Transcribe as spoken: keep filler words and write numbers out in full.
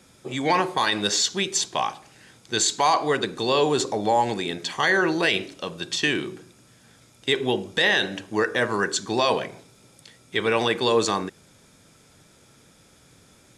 You want to find the sweet spot, the spot where the glow is along the entire length of the tube. It will bend wherever it's glowing. If it only glows on the